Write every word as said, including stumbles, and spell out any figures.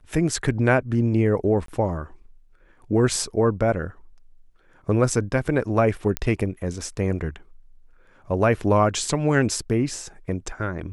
Things could not be near or far, worse or better, unless a definite life were taken as a standard, a life lodged somewhere in space and time.